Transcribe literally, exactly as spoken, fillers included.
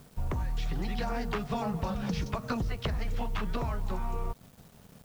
Je finis carré devant le bas, je suis pas comme ces carrés font tout dans le dos.